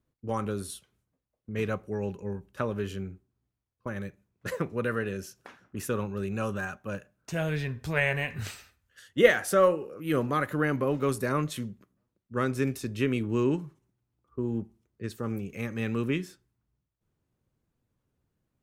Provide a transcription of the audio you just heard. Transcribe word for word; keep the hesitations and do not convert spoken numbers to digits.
Wanda's made-up world or television planet, whatever it is. We still don't really know that, but television planet. Yeah, so you know, Monica Rambeau goes down. She runs into Jimmy Woo, who is from the Ant-Man movies.